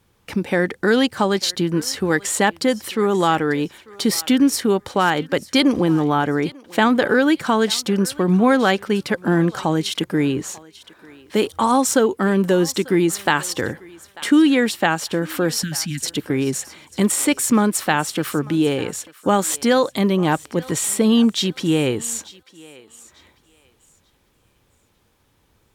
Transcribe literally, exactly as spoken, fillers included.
compared early college students who were accepted through a lottery to students who applied but didn't win the lottery, found that early college students were more likely to earn college degrees. They also earned those degrees faster, two years faster for associate's degrees and six months faster for B As, while still ending up with the same G P As.